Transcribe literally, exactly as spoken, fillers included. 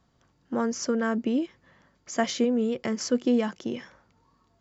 Monsunabe Sashimi and Sukiyaki